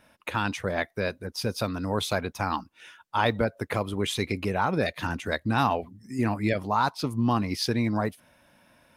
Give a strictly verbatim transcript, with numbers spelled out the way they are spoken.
contract that that sits on the north side of town. I bet the Cubs wish they could get out of that contract. Now, you know, you have lots of money sitting in right